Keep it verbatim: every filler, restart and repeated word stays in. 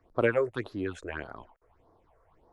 but I don't think he is now.